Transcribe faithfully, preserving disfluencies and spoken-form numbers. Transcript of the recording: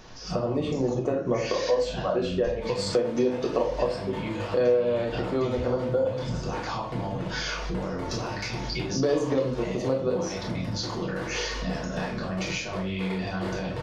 فهمنيش ان البتات ما بترقصش، معلش يعني بص دي بترقصني. كان في اغنيه كمان بقى بس جنب الرسومات بس.